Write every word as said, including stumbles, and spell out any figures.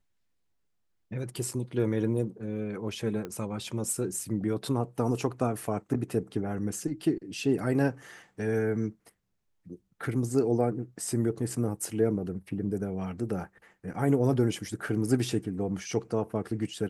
Evet, kesinlikle Ömer'in e, o şeyle savaşması, simbiyotun hatta ona çok daha farklı bir tepki vermesi ki şey aynı e, kırmızı olan simbiyotun ismini hatırlayamadım. Filmde de vardı da. E, aynı ona dönüşmüştü. Kırmızı bir şekilde olmuş. Çok daha farklı güçlere